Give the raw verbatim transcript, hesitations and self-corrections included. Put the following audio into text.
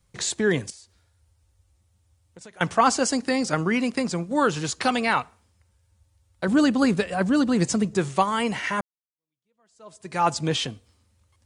experience. It's like I'm processing things, I'm reading things, and words are just coming out. I really believe that. I really believe it's something divine happening when we give ourselves to God's mission.